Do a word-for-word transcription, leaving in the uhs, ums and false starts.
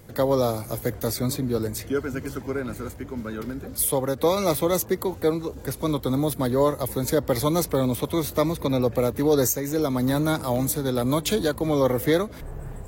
a cabo la afectación sin violencia. ¿Quiero pensar que esto ocurre en las horas pico mayormente? Sobre todo en las horas pico, que es cuando tenemos mayor afluencia de personas, pero nosotros estamos con el operativo de seis de la mañana a once de la noche, ya como lo refiero.